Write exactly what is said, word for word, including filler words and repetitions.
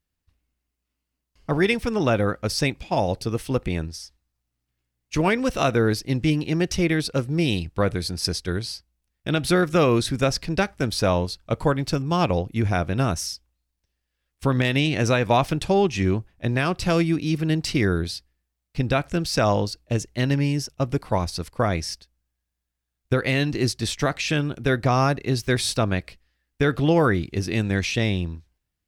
A reading from the letter of Saint Paul to the Philippians. Join with others in being imitators of me, brothers and sisters, and observe those who thus conduct themselves according to the model you have in us. For many, as I have often told you, and now tell you even in tears, conduct themselves as enemies of the cross of Christ. Their end is destruction, their God is their stomach, their glory is in their shame.